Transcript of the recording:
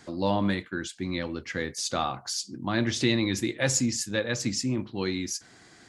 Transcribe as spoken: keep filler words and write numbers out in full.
lawmakers being able to trade stocks. My understanding is the S E C, that S E C employees